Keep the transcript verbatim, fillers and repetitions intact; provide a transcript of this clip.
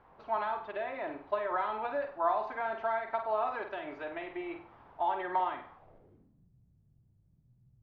one out today and play around with it. We're also going to try a couple of other things that may be on your mind.